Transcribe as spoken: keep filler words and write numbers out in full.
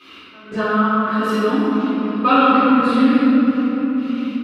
L'examen précédent, j'ai pu voir un peu de mesure.